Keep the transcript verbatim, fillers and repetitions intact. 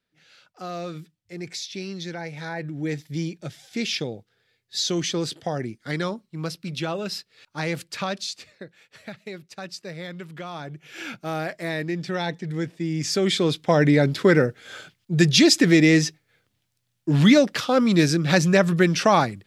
of an exchange that I had with the official Socialist Party. I know you must be jealous. I have touched, I have touched the hand of God uh, and interacted with the Socialist Party on Twitter. The gist of it is, real communism has never been tried.